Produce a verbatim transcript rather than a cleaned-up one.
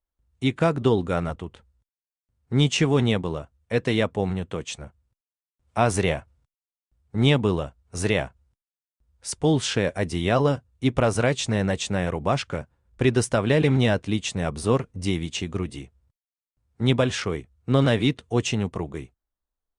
И как долго она тут? Ничего не было, это я помню точно. А зря. Не было, зря. Сползшее одеяло и прозрачная ночная рубашка предоставляли мне отличный обзор девичьей груди. Небольшой, но на вид очень упругой.